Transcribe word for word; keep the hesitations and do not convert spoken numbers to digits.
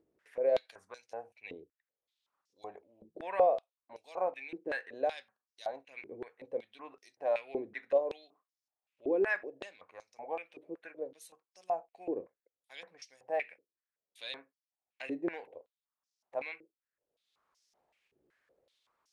فريقك كسبان ثلاثة اتنين والكورة مجرد ان انت اللاعب يعني انت هو انت مديله انت هو مديك ظهره هو اللاعب قدامك يعني انت مجرد انت تحط رجلك بس وتطلع الكورة حاجات مش محتاجة فاهم. ادي دي نقطة تمام.